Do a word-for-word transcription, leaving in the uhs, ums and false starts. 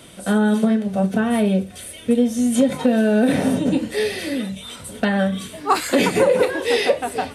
euh, moi et mon papa, et je voulais juste dire que... enfin...